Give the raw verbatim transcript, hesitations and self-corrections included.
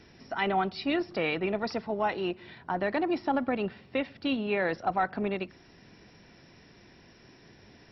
I know on Tuesday, the University of Hawaii, uh, they're going to be celebrating fifty years of our community